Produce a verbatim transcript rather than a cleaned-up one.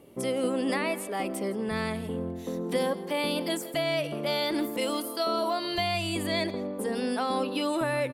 Do nights like tonight. The pain is fading, feels so amazing to know you hurt